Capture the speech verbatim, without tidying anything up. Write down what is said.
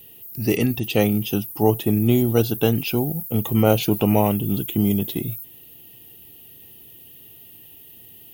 The interchange has brought in new residential and commercial demand in the community.